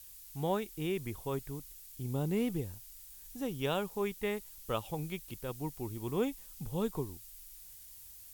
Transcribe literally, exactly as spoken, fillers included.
মই এই বিষয়টোত ইমানেই বেয়া যে ইয়াৰ সৈতে প্ৰাসংগিক কিতাপবোৰ পঢ়িবলৈ ভয় কৰোঁ।